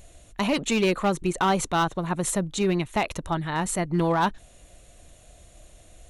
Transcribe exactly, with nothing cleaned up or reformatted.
"I hope Julia Crosby's ice bath will have a subduing effect upon her," said Nora.